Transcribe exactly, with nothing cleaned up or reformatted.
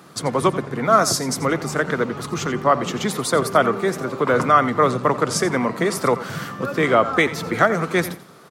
Smo pa zopet pri nas in smo letos rekli, da bi poskušali povabiti čisto vse ostale orkestre, tako da je z nami pravzaprav kar sedem orkestrov, od tega pet pihalnih orkestrov.